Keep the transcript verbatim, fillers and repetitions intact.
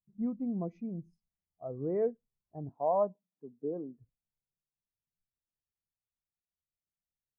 Computing machines are rare and hard to build.